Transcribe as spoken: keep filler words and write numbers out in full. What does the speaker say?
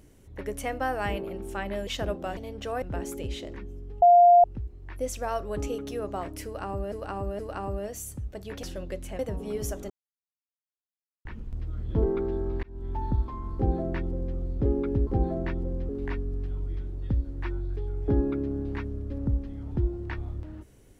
the Gotemba line and finally shuttle bus and enjoy bus station. This route will take you about two hours, two hours, two hours, but you can from Gotemba with the views of the